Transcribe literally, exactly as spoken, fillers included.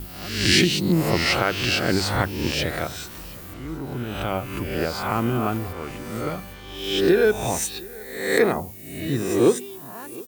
Geschichten vom Schreibtisch eines Faktencheckers. Audiokommentar Tobias Hamelmann heute über Stille Post. Genau, dieses